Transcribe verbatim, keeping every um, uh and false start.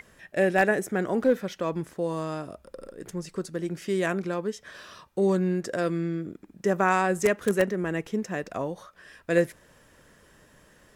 Äh, leider ist mein Onkel verstorben vor, jetzt muss ich kurz überlegen, vier Jahren, glaube ich. Und ähm, der war sehr präsent in meiner Kindheit auch, weil er